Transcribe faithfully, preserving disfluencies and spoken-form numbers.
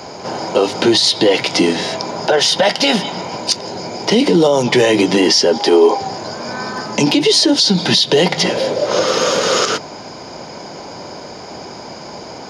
of perspective. Perspective? Take a long drag of this, Abdul, and give yourself some perspective.